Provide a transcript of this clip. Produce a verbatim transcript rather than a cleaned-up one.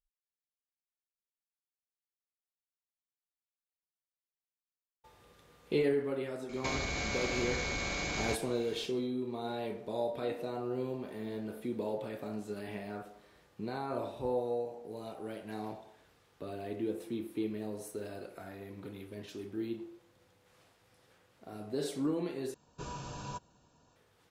Hey everybody, how's it going? Doug here. I just wanted to show you my ball python room and a few ball pythons that I have. Not a whole lot right now, but I do have three females that I am going to eventually breed. Uh, this room is